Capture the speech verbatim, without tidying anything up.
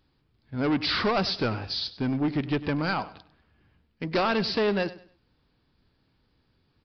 and they would trust us, then we could get them out. And God is saying that